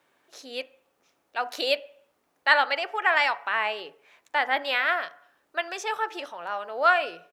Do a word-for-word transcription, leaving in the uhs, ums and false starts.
คิดเราคิดแต่เราไม่ได้พูดอะไรออกไปแต่ทีเนี้ยมันไม่ใช่ความผิดของเรานะเว้ย